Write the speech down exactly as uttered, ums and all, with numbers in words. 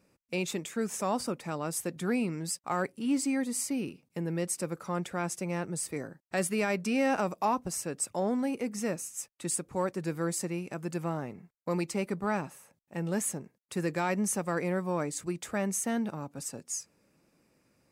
Ancient truths also tell us that dreams are easier to see in the midst of a contrasting atmosphere, as the idea of opposites only exists to support the diversity of the divine. When we take a breath and listen to the guidance of our inner voice, we transcend opposites.